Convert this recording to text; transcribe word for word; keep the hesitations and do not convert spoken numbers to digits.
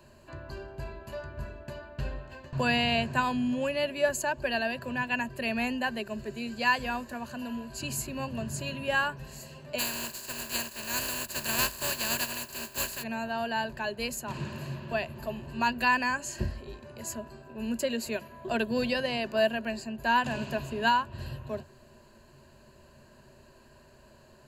Pues estamos muy nerviosas, pero a la vez con unas ganas tremendas de competir ya. Llevamos trabajando muchísimo con Silvia, eh, estamos ya entrenando, mucho trabajo, y ahora con este impulso que nos ha dado la alcaldesa, pues con más ganas y eso, con mucha ilusión. Orgullo de poder representar a nuestra ciudad por